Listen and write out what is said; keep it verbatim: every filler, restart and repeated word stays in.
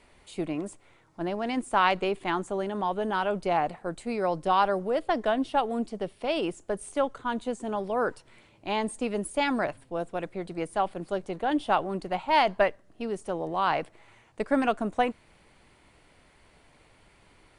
shootings. When they went inside, they found Selena Maldonado dead, her two-year-old daughter with a gunshot wound to the face, but still conscious and alert, and Stephen Samrith with what appeared to be a self-inflicted gunshot wound to the head, but he was still alive. The criminal complaint